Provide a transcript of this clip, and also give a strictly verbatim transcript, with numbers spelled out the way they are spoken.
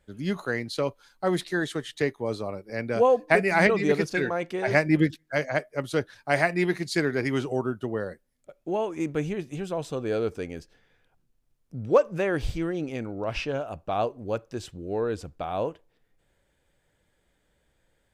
of the Ukraine. So I was curious what your take was on it. And uh, well, hadn't, I hadn't even considered. Thing, Mike, is, I hadn't even. I, I, I'm sorry. I hadn't even considered that he was ordered to wear it. Well, but here's here's also the other thing is what they're hearing in Russia about what this war is about.